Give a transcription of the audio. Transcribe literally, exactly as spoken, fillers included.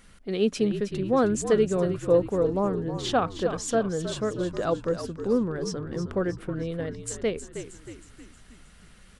In eighteen fifty-one, steady-going folk were alarmed and shocked at a sudden and short-lived outburst of bloomerism imported from the United States.